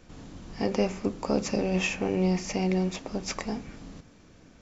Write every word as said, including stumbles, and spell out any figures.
are there food courts or restaurants near Ceylon Sports Club?